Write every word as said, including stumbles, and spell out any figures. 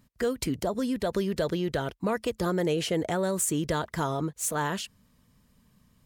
Go to www.market domination l l c dot com slash